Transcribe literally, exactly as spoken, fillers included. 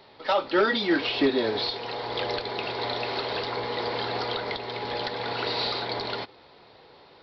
Look how dirty your shit is.